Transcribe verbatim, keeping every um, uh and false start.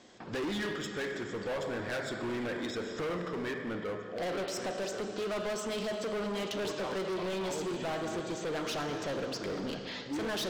The E U perspective for Bosnia and Herzegovina is a firm commitment of all. Evropska perspektiva Bosne i Hercegovine je čvrsto opredjeljenje svih dvadeset sedam članica Evropske unije. Sa naše